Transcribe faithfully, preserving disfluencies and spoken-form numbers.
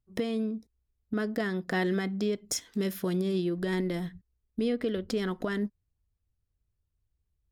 Piny ma gang kal madit me pwonye i Uganda miyo ki lutino kwan